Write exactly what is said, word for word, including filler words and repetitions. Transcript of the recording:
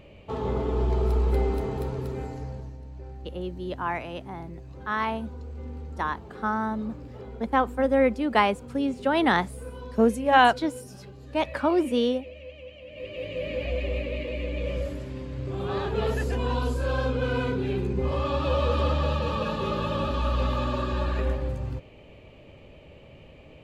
A V R A N I dot com. Without further ado, guys, please join us. Cozy up. Let's just get cozy.